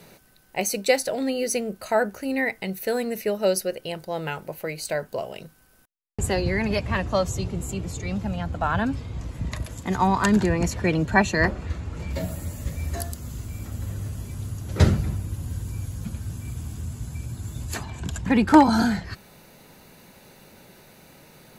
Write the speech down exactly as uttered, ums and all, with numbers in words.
I suggest only using carb cleaner and filling the fuel hose with ample amount before you start blowing. So you're gonna get kind of close so you can see the stream coming out the bottom. And all I'm doing is creating pressure. Pretty cool.